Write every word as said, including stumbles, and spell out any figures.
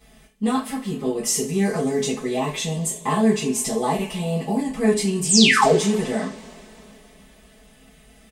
Not for people with severe allergic reactions, allergies to lidocaine, or the proteins used in Juvederm.